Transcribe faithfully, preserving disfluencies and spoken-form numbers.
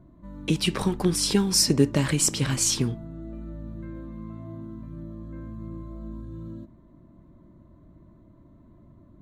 et tu prends conscience de ta respiration.